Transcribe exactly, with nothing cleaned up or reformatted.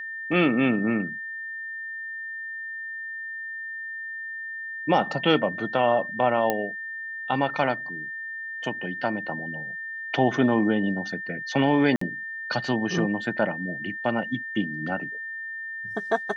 うんうんうん。まあ、例えば豚バラを甘辛くちょっと炒めたものを豆腐の上に乗せて、その上に鰹節うん。を乗せたらもう立派な一品になるよ。